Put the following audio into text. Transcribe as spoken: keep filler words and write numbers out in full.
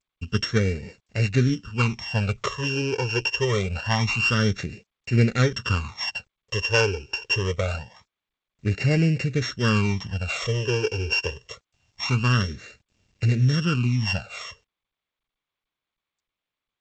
Betrayal. As the leap went from the cool of Victorian high society to an outcast, determined to rebel. We come into this world with a single instinct, survive, and it never leaves us.